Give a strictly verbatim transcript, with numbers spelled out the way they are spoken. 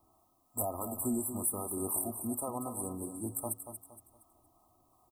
در حالی که یک مشاهده خوب می‌تواند زندگی کسی